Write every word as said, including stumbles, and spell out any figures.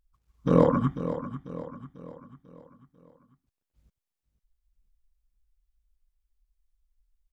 Alors là, alors là, alors là, alors là, alors là.